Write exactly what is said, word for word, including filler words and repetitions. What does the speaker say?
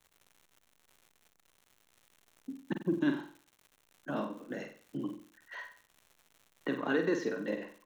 なるほどね。うん。でもあれですよね。